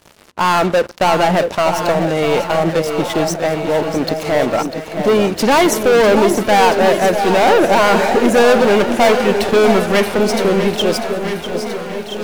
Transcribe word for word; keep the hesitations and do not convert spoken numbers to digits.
Um, but uh, they have passed on their um, best wishes and welcome to Canberra. The, today's forum is about, uh, as you know, uh, is urban an appropriate term of reference to Indigenous